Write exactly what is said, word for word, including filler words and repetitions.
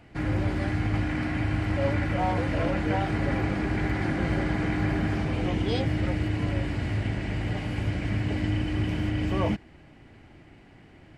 Sono